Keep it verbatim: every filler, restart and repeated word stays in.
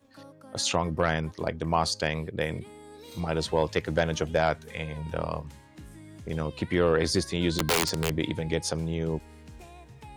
a strong brand like the Mustang, then you might as well take advantage of that and um, you know, keep your existing user base and maybe even get some new